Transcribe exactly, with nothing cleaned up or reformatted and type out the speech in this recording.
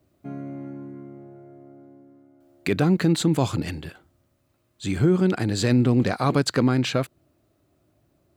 Gedanken zum Wochenende. Sie hören eine Sendung der Arbeitsgemeinschaft